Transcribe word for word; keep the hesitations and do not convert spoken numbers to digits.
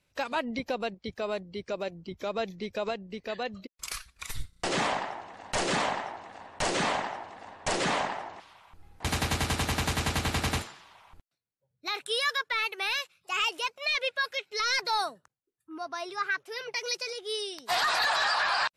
Kabaddi, kabaddi, kabaddi, kabaddi, kabaddi, kabaddi, kabaddi. लड़कियों का pant में चाहे जितने भी पॉकेट ला दो, मोबाइल हाथ में टंगले चलेगी।